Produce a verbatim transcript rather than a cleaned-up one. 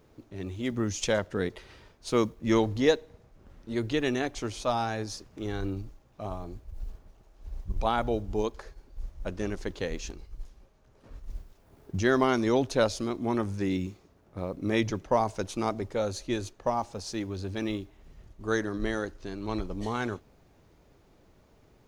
in Hebrews chapter eight. So you'll get you'll get an exercise in um, Bible book identification. Jeremiah in the Old Testament, one of the uh, major prophets, not because his prophecy was of any greater merit than one of the minor